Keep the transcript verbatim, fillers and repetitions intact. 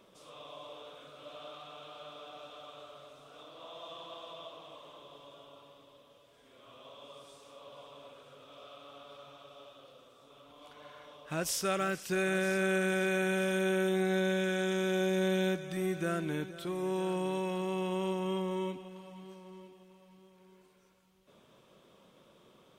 حسرت دیدن تو